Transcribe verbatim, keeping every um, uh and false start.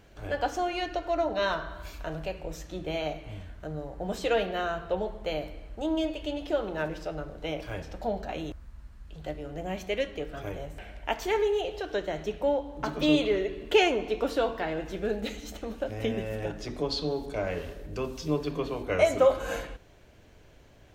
はい、なんかそういうところがあの結構好きで、うん、あの面白いなと思って人間的に興味のある人なので、はい、ちょっと今回インタビューお願いしてるっていう感じです、はい、あちなみにちょっとじゃあ自己アピール兼自己紹介を自分でしてもらっていいですか、えー、自己紹介どっちの自己紹介をするか、えっと